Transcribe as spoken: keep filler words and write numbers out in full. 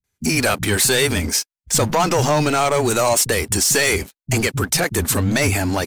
eat up your savings. So bundle home and auto with Allstate to save and get protected from mayhem like